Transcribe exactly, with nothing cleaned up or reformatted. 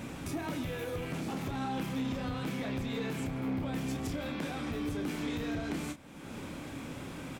Tell you about the young ideas, but you turn them into fears.